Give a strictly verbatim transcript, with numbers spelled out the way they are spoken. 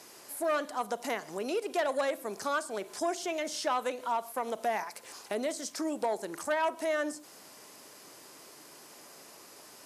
front of the pen. We need to get away from constantly pushing and shoving up from the back. And this is true both in crowd pens